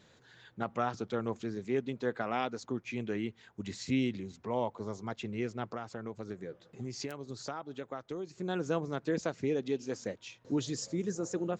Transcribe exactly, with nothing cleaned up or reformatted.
na Praça do Arnolfo de Azevedo, intercaladas, curtindo aí o desfile, os blocos, as matinês na Praça Arnolfo Azevedo. Iniciamos no sábado, dia quatorze, e finalizamos na terça-feira, dia dezessete. Os desfiles da segunda-feira